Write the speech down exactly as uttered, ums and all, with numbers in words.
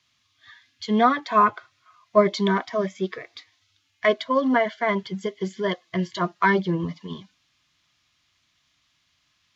To not talk or to not tell a secret. I told my friend to zip his lip and stop arguing with me.